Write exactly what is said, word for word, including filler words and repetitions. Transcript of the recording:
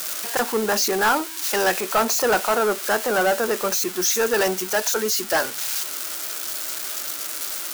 Acta fundacional en la que consta l'acord adoptat en la data de constitució de l'entitat sol·licitant.